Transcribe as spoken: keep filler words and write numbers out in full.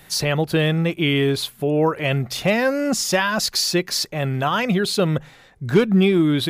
Hamilton is four and ten, Sask six and nine. Here's some good news